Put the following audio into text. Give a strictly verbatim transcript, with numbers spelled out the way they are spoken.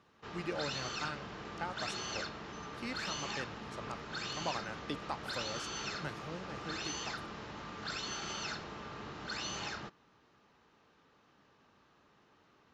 วิดีโอแนวตั้งเก้าต่อสิบหกที่ทำมาเป็นสำหรับต้องบอกกันนะ TikTok First เหมือนเฮ้ยเหมือนเฮ้ย TikTok